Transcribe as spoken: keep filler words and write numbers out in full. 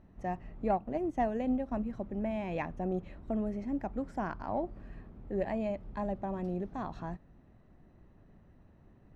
จะหยอกเล่นแซวเล่นด้วยความที่เขาเป็นแม่อยากจะมี conversation กับลูกสาวหรืออะไรประมาณนี้หรือเปล่าคะ